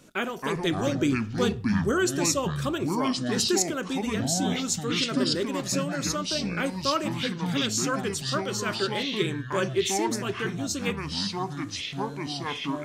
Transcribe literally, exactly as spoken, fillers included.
I don't think they will be, but where is this all coming from? Is this going to be the M C U's version of the Negative Zone or something? I thought it had kind of served its purpose after Endgame, but it seems like they're using it...